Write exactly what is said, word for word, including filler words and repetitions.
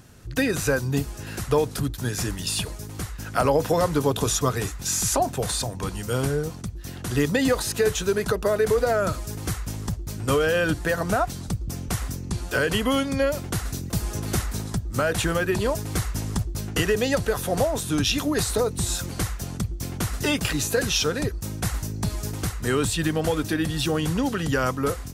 des années dans toutes mes émissions. Alors au programme de votre soirée cent pour cent bonne humeur, les meilleurs sketchs de mes copains les Baudins. Noël Perna, Danny Boone, Mathieu Madénian et les meilleures performances de Giroud et Stotz et Christelle Chollet. Mais aussi des moments de télévision inoubliables